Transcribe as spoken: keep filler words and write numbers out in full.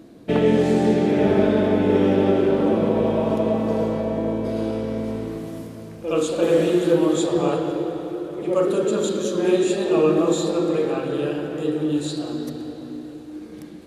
Pels peregrins de Montserrat i per tots els que s'uneixen a la nostra pregària de lluny estant.